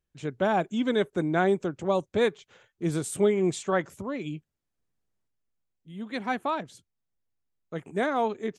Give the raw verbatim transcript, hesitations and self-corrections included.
at bat, even if the ninth or twelfth pitch is a swinging strike three, you get high fives. Like now it's